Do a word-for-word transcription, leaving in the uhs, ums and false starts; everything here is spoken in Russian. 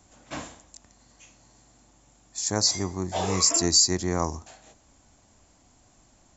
счастливы вместе сериал